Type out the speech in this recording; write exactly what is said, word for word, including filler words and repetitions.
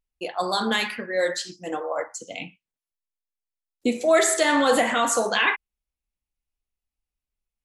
Alumni Career Achievement Award today. Before STEM was a household act,